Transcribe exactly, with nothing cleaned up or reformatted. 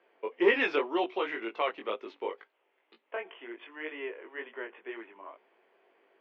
Well, it is a real pleasure to talk to you about this book. Thank you. It's really, really great to be with you, Mark.